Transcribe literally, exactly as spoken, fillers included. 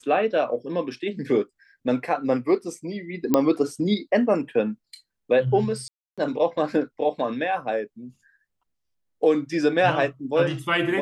leider auch immer bestehen wird. Man kann, man wird es nie wieder, man wird das nie ändern können. Weil mhm. um es zu ändern, braucht man, braucht man Mehrheiten. Und diese Mehrheiten ja, wollen... Die zwei Drittel